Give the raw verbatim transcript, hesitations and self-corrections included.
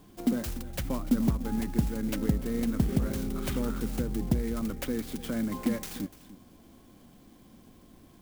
Fuck them other niggas anyway, they ain't a threat. I focus every day on the place you're trying to get to.